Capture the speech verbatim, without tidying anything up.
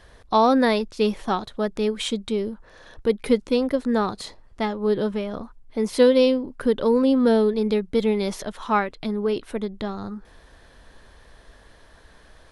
All night they thought what they should do, but could think of naught that would avail, and so they could only moan in their bitterness of heart and wait for the dawn.